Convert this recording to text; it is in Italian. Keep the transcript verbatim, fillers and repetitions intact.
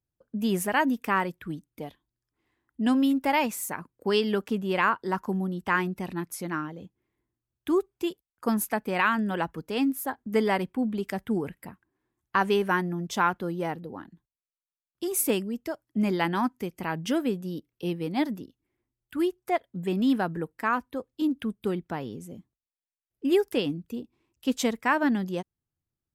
di sradicare Twitter. Non mi interessa quello che dirà la comunità internazionale. Tutti constateranno la potenza della Repubblica Turca, aveva annunciato Erdogan. In seguito, nella notte tra giovedì e venerdì, Twitter veniva bloccato in tutto il paese. Gli utenti che cercavano di